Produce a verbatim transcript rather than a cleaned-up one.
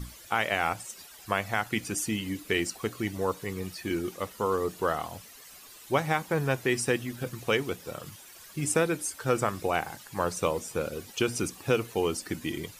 I asked, my happy-to-see-you face quickly morphing into a furrowed brow. What happened that they said you couldn't play with them? He said it's because I'm black, Marcel said, just as pitiful as could be.